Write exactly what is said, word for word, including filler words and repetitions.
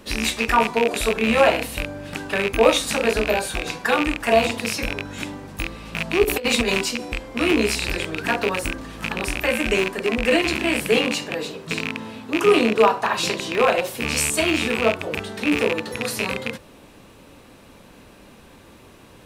Preciso explicar um pouco sobre o I O F, que é o Imposto sobre as Operações de Câmbio, Crédito e Seguros. Infelizmente, no início de dois mil e quatorze, a nossa presidenta deu um grande presente pra gente, incluindo a taxa de I O F de seis vírgula trinta e oito por cento